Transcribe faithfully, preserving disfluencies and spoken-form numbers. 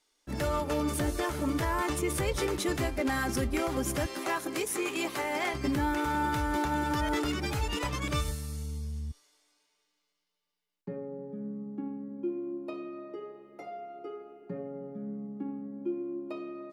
دوغم ستخم داتي سيجن شدقنا زوديو بستك أخدي سي إحبنا